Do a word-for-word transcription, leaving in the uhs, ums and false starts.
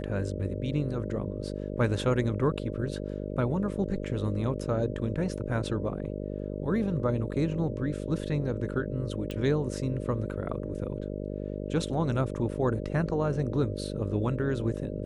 advertised by the beating of drums, by the shouting of doorkeepers, by wonderful pictures on the outside to entice the passer-by, or even by an occasional brief lifting of the curtains which veil the scene from the crowd without, just long enough to afford a tantalizing glimpse of the wonders within.